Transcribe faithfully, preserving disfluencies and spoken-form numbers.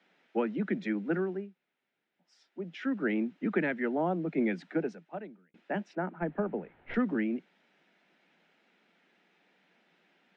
Well, you could do literally. With TruGreen, you can have your lawn looking as good as a putting green. That's not hyperbole. TruGreen